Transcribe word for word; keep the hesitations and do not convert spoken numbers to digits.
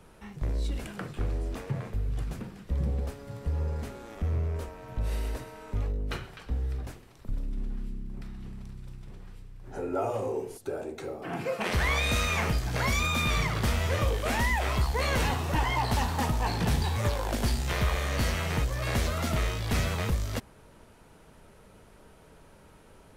Hello, Statica.